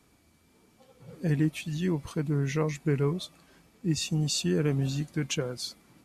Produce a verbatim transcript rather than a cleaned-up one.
Elle étudie auprès de George Bellows et s'initie à la musique de jazz.